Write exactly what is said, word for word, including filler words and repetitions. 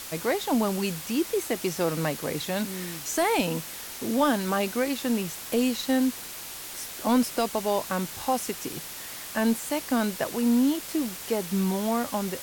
migration when we did this episode on migration, mm. saying, one, migration is ancient, unstoppable, and positive. And second, that we need to get more on the